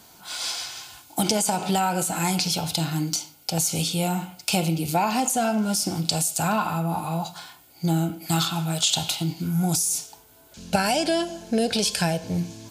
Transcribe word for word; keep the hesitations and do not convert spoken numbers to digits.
Und deshalb lag es eigentlich auf der Hand, dass wir hier Kevin die Wahrheit sagen müssen und dass da aber auch eine Nacharbeit stattfinden muss. Beide Möglichkeiten